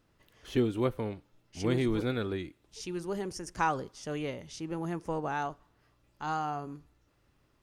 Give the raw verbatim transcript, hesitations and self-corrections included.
She was with him she when was he was with, in the league. She was with him since college. So, yeah, she been with him for a while. Um,